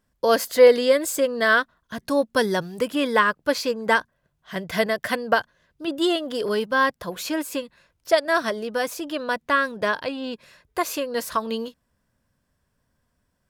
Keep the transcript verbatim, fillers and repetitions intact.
ꯑꯣꯁꯇ꯭ꯔꯦꯂꯤꯌꯟꯁꯤꯡꯅ ꯑꯇꯣꯞꯄ ꯂꯝꯗꯒꯤ ꯂꯥꯛꯄꯁꯤꯡꯗ ꯍꯟꯊꯅ ꯈꯟꯕ ꯃꯤꯠꯌꯦꯡꯒꯤ ꯑꯣꯏꯕ ꯊꯧꯁꯤꯜꯁꯤꯡ ꯆꯠꯅꯍꯜꯂꯤꯕ ꯑꯁꯤꯒꯤ ꯃꯇꯥꯡꯗ ꯑꯩ ꯇꯁꯦꯡꯅ ꯁꯥꯎꯅꯤꯡꯢ ꯫